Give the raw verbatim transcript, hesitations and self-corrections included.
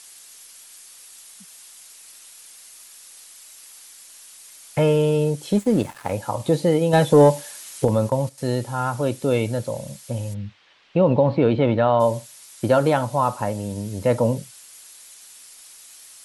诶，其实也还好，就是应该说，我们公司它会对那种，诶，因为我们公司有一些比较比较量化排名，你在公